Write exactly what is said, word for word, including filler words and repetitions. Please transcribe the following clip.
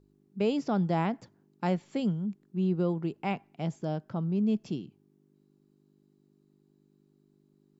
Based on that, I think we will react as a community.